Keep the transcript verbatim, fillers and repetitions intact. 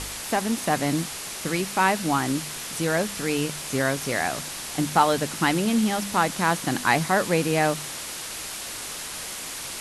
seven seven, three five one, zero three zero zero and follow the Climbing in Heels podcast on iHeartRadio